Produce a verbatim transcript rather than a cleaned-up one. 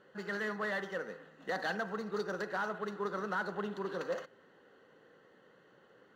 அடிக்கிறதே போய் அடிக்கிறது, ஏன் கண்ணை புடிங்கி கொடுக்கறது, காதை புடிங்கி கொடுக்கறது, நாக்க புடிங்கி கொடுக்கறது.